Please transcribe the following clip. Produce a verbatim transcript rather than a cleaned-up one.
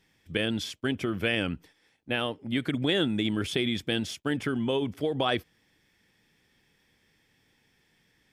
Benz Sprinter van. Now, you could win the Mercedes-Benz Sprinter Mode four by